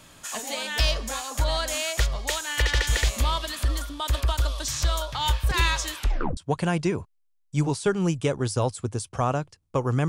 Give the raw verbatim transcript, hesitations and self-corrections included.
I say, hey, what, what it, what I, marvelous in this motherfucker for sure, all time. What can I do? You will certainly get results with this product, but remember